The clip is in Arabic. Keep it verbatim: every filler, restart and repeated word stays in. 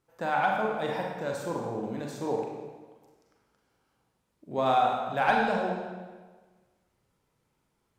حتى عفوا أي حتى سروا من السرور، ولعله